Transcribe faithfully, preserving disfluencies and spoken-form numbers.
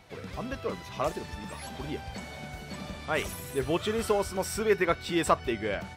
これさんベッドラルで払ってるのむずいか。これでいいや。はい。で、墓地リソースの全てが消え去っていく。